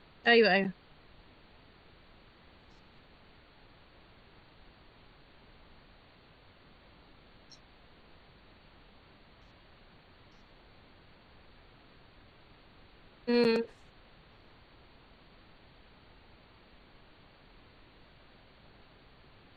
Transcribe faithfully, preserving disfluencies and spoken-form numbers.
ايوه ايوه. امم.